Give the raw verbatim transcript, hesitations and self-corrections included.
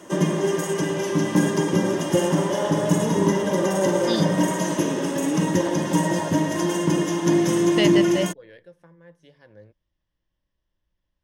对对对，我有一个贩卖机，还能